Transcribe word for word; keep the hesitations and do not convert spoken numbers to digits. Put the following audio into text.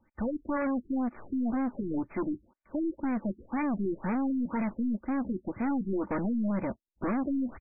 東京日地震動機に移り、せんきゅうひゃくさんじゅうさんねんからせんきゅうひゃくさんじゅうごねんまで、電電不